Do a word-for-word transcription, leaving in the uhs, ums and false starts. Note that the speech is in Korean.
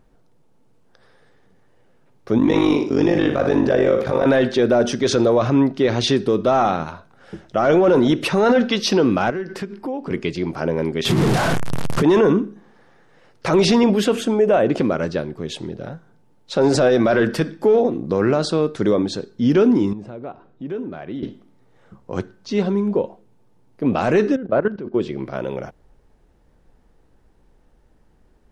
분명히 은혜를 받은 자여 평안할지어다 주께서 너와 함께 하시도다 라고는 이 평안을 끼치는 말을 듣고 그렇게 지금 반응한 것입니다. 그녀는 당신이 무섭습니다 이렇게 말하지 않고 있습니다. 천사의 말을 듣고 놀라서 두려워하면서 이런 인사가 이런 말이 어찌함인고 그 말을, 말을 듣고 지금 반응을 합니다.